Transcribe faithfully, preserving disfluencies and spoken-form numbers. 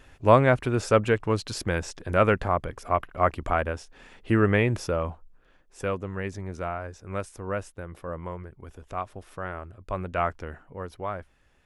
Long after the subject was dismissed and other topics op- occupied us, he remained so, seldom raising his eyes, unless to rest them for a moment with a thoughtful frown upon the doctor or his wife.